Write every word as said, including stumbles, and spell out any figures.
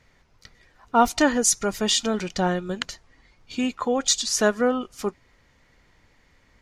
After his professional retirement, he coached several football